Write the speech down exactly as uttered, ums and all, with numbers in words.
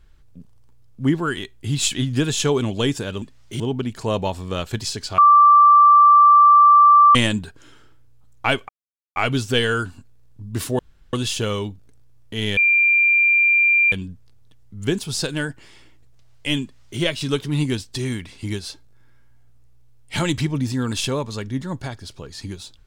we were, he he did a show in Olathe at a little bitty club off of uh, fifty-six High. And I I was there before the show, and and Vince was sitting there, and he actually looked at me and he goes, dude, he goes, how many people do you think are going to show up? I was like, dude, you're going to pack this place. He goes,